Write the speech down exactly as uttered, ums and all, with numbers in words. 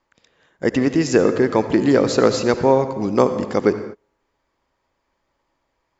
Activities that occur completely outside of Singapore will not be covered.